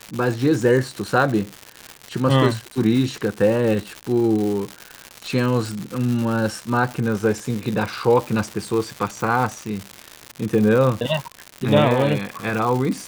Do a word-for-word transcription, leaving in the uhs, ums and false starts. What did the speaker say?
base de exército, sabe? Tinha umas hum. coisas futurísticas até, tipo... Tinha uns, umas máquinas assim que dá choque nas pessoas se passasse, entendeu? É, que da hora. É, era algo